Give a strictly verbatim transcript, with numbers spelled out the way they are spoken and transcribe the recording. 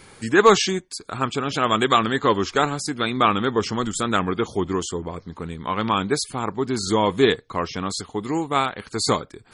دیده باشید. همچنان شنونده برنامه کاوشگر هستید و این برنامه با شما دوستان در مورد خودرو صحبت می‌کنیم. آقای مهندس فربد زاوه، کارشناس خودرو و اقتصاد.